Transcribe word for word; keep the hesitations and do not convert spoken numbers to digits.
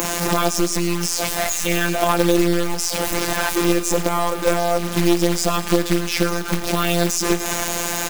processes, and automating rooms. It's about uh, using software to ensure compliance.